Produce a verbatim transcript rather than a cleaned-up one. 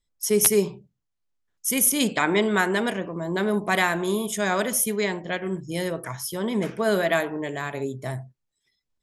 Sí, sí. Sí, sí, también mándame, recomendame un para mí. Yo ahora sí voy a entrar unos días de vacaciones y me puedo ver alguna larguita.